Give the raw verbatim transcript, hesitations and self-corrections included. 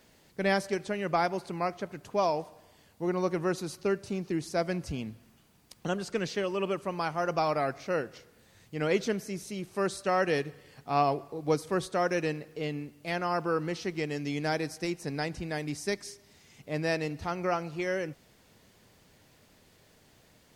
I'm going to ask you to turn your Bibles to Mark chapter twelve. We're going to look at verses thirteen through seventeen. And I'm just going to share a little bit from my heart about our church. You know, H M C C first started, uh, was first started in, in Ann Arbor, Michigan in the United States in nineteen ninety-six. And then in Tangerang here in